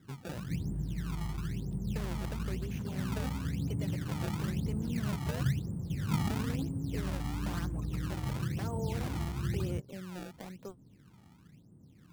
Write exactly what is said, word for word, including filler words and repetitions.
estoy diciendo que te recortas veinte minutos y eh, vamos, treinta horas eh, en tanto